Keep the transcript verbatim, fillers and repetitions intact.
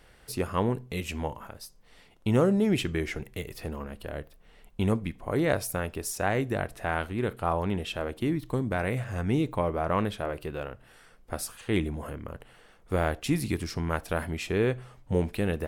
یا همون اجماع هست. اینا رو نمیشه بهشون اعتنا نکرد. اینا بیپایی هستن که سعی در تغییر قوانین شبکه بیت کوین برای همه کاربران شبکه دارن، پس خیلی مهمن و چیزی که توشون مطرح میشه ممکنه